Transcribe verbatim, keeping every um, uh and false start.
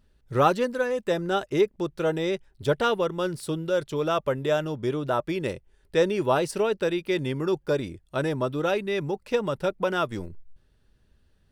રાજેન્દ્રએ તેમના એક પુત્રને જટાવર્મન સુંદર ચોલા પંડ્યાનું બિરુદ આપીને તેની વાઇસરોય તરીકે નિમણૂક કરી અને મદુરાઈને મુખ્ય મથક બનાવ્યું.